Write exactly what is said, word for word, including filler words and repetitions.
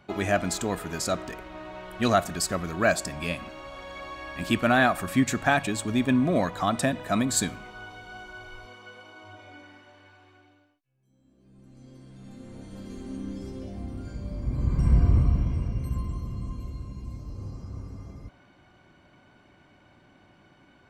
what we have in store for this update. You'll have to discover the rest in-game. And keep an eye out for future patches with even more content coming soon.